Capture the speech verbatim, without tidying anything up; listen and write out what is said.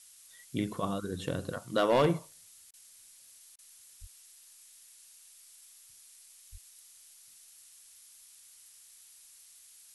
il quadro, eccetera. Da voi?